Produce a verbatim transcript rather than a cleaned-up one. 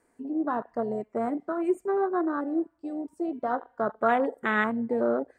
की बात कर लेते हैं। तो इसमें मैं बना रही हूँ cute C duck couple and